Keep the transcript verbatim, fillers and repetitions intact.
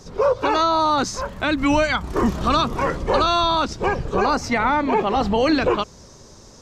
خلاص قلبي وقع. خلاص خلاص خلاص يا عم، خلاص بقول لك.